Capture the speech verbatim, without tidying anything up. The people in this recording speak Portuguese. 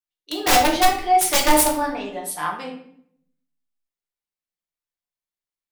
E não já crescer dessa maneira, sabe?